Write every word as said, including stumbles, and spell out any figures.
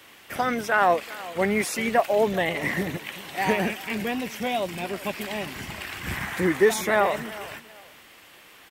comes out when you see the old man. Yeah, and when the trail never fucking ends. Dude, this trail...